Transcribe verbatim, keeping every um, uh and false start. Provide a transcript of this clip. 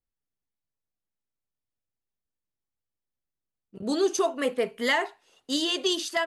Bunu çok methettiler. İ yedi işlem